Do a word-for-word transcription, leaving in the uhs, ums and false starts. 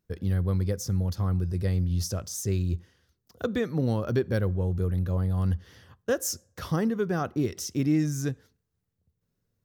But, you know, when we get some more time with the game, you start to see a bit more, a bit better world building going on. That's kind of about it. It is